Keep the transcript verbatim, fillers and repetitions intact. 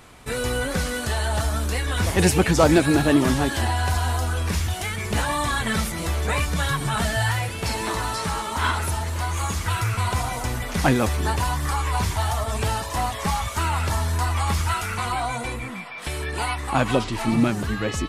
It is because I've never met anyone like you. I love you. I've loved you from the moment we raced each other.